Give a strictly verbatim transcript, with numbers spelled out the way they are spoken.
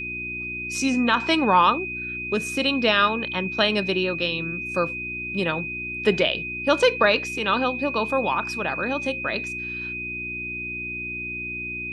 sees nothing wrong with sitting down and playing a video game for, you know, the day. He'll take breaks, you know, he'll he'll go for walks, whatever. He'll take breaks.